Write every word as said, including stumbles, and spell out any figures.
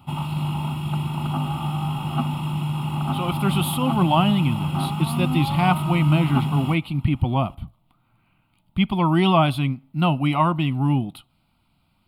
So if there's a silver lining in this, it's that these halfway measures are waking people up. People are realizing, no, we are being ruled.